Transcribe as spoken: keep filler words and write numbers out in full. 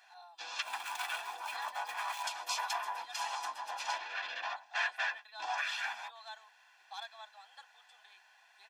పాలకవర్గం అందరూ కూర్చుండి